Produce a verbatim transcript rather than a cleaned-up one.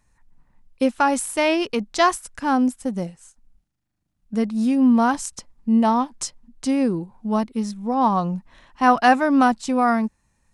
If I say it just comes to this, that you must not do what is wrong, however much you are